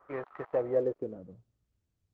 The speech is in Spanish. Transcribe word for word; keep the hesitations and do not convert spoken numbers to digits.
si es que se había lesionado.